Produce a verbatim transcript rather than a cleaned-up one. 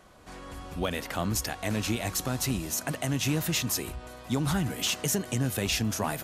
When it comes to energy expertise and energy efficiency, Jungheinrich is an innovation driver.